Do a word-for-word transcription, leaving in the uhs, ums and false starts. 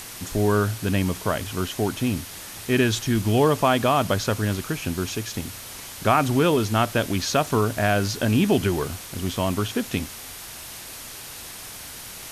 for the name of Christ, verse fourteen. It is to glorify God by suffering as a Christian, verse sixteen. God's will is not that we suffer as an evildoer, as we saw in verse fifteen.